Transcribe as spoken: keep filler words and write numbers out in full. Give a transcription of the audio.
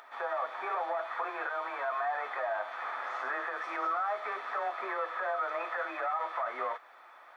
Kilowatt three Romeo America. This is United Tokyo seven Italy Alpha. Your